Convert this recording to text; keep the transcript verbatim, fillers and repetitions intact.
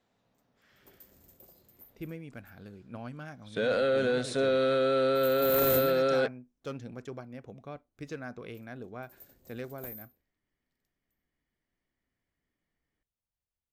ที่ไม่มีปัญหาเลยน้อยมากเจอเจออาจารย์จนถึงปัจจุบันนี้ผมก็พิจารณาตัวเองนะหรือว่าจะเรียกว่าอะไรนะ